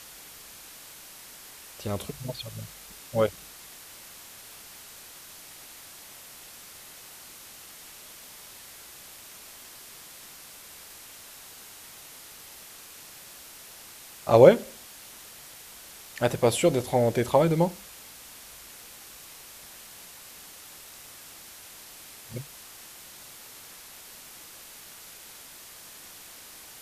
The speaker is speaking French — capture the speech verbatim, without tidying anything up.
Il y a un truc, non, sur le- Ouais. Ah ouais? Ah, t'es pas sûr d'être en télétravail demain?